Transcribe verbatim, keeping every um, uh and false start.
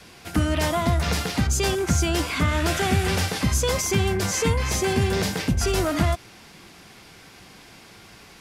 不老的星星还会退，星星星星，希望它。